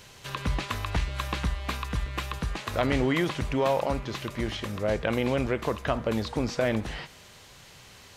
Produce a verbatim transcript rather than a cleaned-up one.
I mean, we used to do our own distribution, right? I mean, when record companies couldn't sign